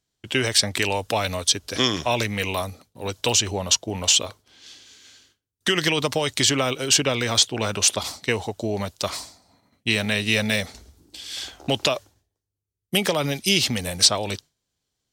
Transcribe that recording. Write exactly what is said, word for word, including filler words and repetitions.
yhdeksän kiloa painoit sitten mm. alimmillaan, olit tosi huonossa kunnossa. Kylkiluita poikki, sydän, sydänlihastulehdusta, keuhkokuumetta, jne, jne. Mutta minkälainen ihminen sä olit